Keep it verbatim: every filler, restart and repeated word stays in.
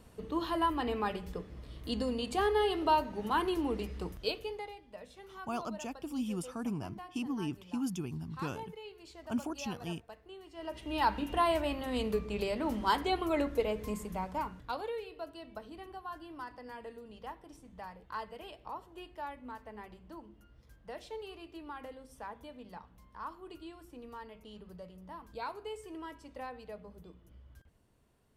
ಕುತೂಹಲ ಮನೆ ಮಾಡಿತ್ತು. ಇದು ನಿಜಾನಾ ಎಂಬ ಗುಮಾನಿ ಮೂಡಿತ್ತು. ಏಕೆಂದರೆ Darshan While objectively he was hurting them, he believed he was doing them good. Unfortunately, ಪತ್ನಿ ವಿಜಯಲಕ್ಷ್ಮಿ ಅಭಿಪ್ರಾಯವೇನು ಎಂದು ತಿಳಿಯಲು ಮಾಧ್ಯಮಗಳು ಪ್ರಯತ್ನಿಸಿದಾಗ ಅವರು ಈ ಬಗ್ಗೆ ಬಹಿರಂಗವಾಗಿ ಮಾತನಾಡಲು ನಿರಾಕರಿಸಿದ್ದಾರೆ. ಆದರೆ ಆಫ್ ದಿ ಕಾರ್ಡ್ ಮಾತನಾಡಿದ್ದು, ದರ್ಶನ್ ಈ ರೀತಿ ಮಾಡಲು ಸಾಧ್ಯವಿಲ್ಲ. ಆ ಹುಡುಗಿಯು ಸಿನಿಮಾ ನಟಿ ಇರುವುದರಿಂದ ಯಾವುದೇ ಸಿನಿಮಾ ಚಿತ್ರವಿರಬಹುದು.